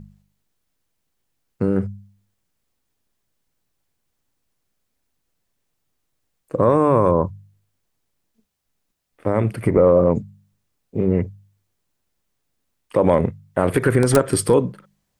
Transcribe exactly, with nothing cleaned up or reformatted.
مم. اه، فهمتك يبقى. مم. طبعا على فكرة في ناس بقى بتصطاد